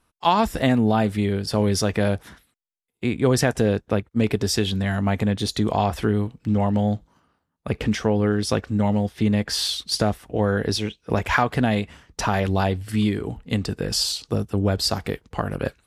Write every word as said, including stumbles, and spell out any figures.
auth and live view is always like a, you always have to like make a decision there. Am I going to just do auth through normal like controllers, like normal Phoenix stuff? Or is there like, how can I tie live view into this, the, the WebSocket part of it?